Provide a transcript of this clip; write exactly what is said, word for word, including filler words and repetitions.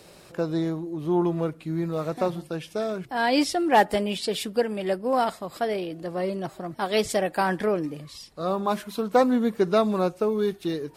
کله زوړ عمر کې وینو هغه تاسو ته شته؟ ایسم راته نشته، شکر مې لګو اخو خدای دوايي نه خورم، هغه سره کنټرول دی. ماشو سلطان بیبي که دا مناته وي چې